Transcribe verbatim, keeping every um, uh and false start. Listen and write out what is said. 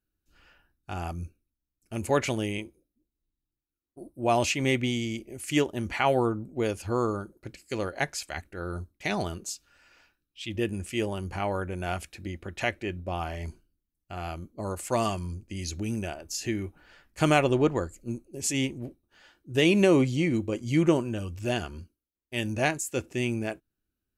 Um, unfortunately, while she may be feel empowered with her particular X Factor talents, she didn't feel empowered enough to be protected by um, or from these wingnuts who come out of the woodwork. See, they know you, but you don't know them. And that's the thing that